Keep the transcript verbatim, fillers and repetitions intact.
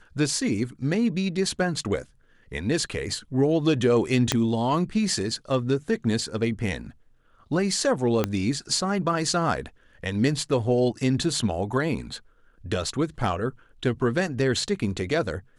The sieve may be dispensed with. In this case, roll the dough into long pieces of the thickness of a pin. Lay several of these side by side and mince the whole into small grains. Dust with powder to prevent their sticking together